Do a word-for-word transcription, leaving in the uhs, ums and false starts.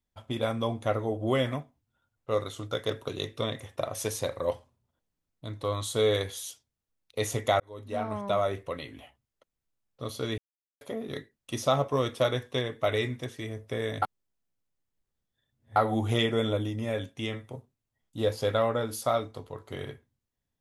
aspirando a un cargo bueno, pero resulta que el proyecto en el que estaba se cerró. Entonces, ese cargo ya no No. estaba disponible. Entonces dije, que quizás aprovechar este paréntesis, este agujero en la línea del tiempo y hacer ahora el salto, porque